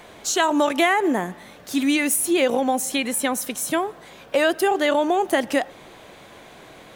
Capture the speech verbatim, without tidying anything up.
Charles Morgan, qui lui aussi est romancier de science-fiction et auteur des romans tels que